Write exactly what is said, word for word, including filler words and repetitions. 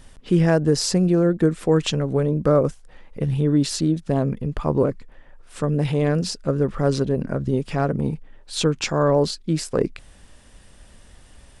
He had the singular good fortune of winning both, and he received them in public from the hands of the president of the Academy, Sir Charles Eastlake.